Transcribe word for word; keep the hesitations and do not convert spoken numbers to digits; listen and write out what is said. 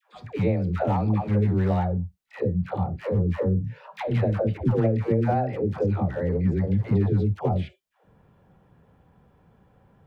games, but I'm, I'm going to be relied to talk. So, so I get that people like doing that. It was not very amusing for me to just watch